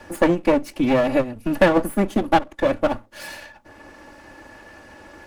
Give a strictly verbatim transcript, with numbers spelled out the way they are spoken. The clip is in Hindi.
सही कैच किया है, मैं उसी की बात कर रहा हूँ।